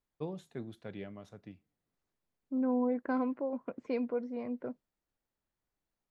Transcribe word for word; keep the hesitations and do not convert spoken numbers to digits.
Dos te gustaría más a ti. No, el campo, cien por ciento.